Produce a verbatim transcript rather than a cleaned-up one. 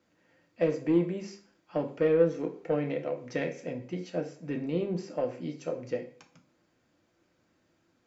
As babies, our parents would point at objects and teach us the names of each object.